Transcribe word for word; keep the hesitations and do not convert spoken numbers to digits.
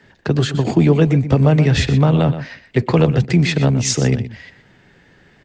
הקדוש ברוך הוא יורד עם פמליה של מעלה לכל הבתים של עם ישראל.